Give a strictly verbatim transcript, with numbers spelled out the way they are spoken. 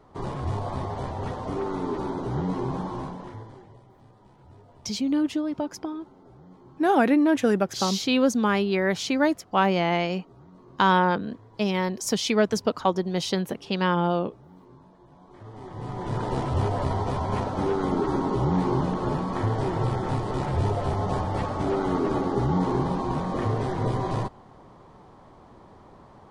Did you know Julie Buxbaum? No, I didn't know Julie Buxbaum. She was my year. She writes Y A. Um, and so she wrote this book called Admissions that came out